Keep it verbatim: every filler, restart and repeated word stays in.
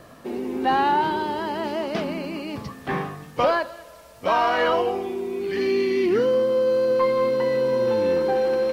Night, but thy own